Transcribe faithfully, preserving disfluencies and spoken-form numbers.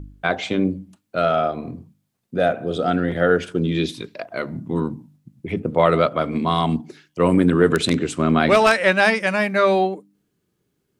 action um, that was unrehearsed when you just uh, were hit the bar about my mom, throw him in the river, sink or swim. I, well, I, and I and I know